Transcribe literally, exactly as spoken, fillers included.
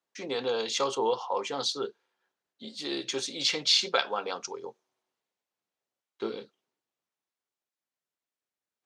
去年的销售额好像是一就是一千七百万辆左右。对。